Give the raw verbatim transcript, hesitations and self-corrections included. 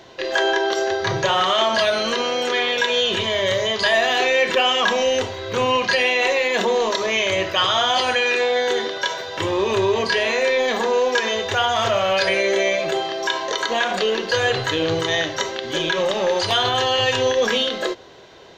मैं जियो